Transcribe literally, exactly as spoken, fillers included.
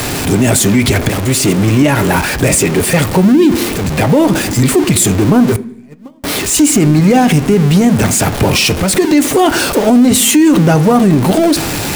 donner à celui qui a perdu ces milliards-là, ben c'est de faire comme lui. D'abord, il faut qu'il se demande si ces milliards étaient bien dans sa poche. Parce que des fois, on est sûr d'avoir une grosse